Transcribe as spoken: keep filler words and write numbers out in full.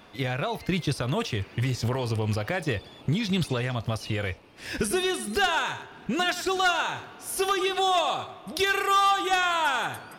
и орал в три часа ночи, весь в розовом закате, нижним слоям атмосферы. «Звезда нашла своего героя!»